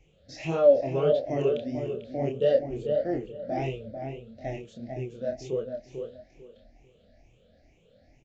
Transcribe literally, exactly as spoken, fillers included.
how a large part of the foreign debt was incurred, buying, buying tanks and things of that sort.